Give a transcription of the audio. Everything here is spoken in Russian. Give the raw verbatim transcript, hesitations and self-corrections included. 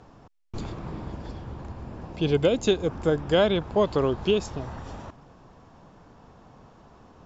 передайте это гарри поттеру песня